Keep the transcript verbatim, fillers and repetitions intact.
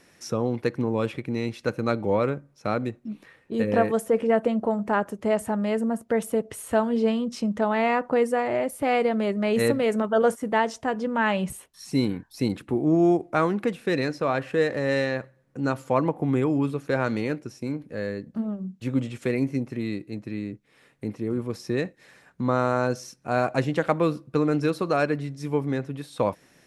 São tecnológica que nem a gente tá tendo agora, sabe? E para É, você que já tem contato, ter essa mesma percepção, gente, então é a coisa é séria mesmo, é isso é mesmo, a velocidade tá demais. sim, sim. Tipo, o, a única diferença, eu acho, é, é na forma como eu uso a ferramenta, assim. É, Hum, digo de diferente entre, entre, entre eu e você, mas a, a gente acaba, us- pelo menos eu sou da área de desenvolvimento de software.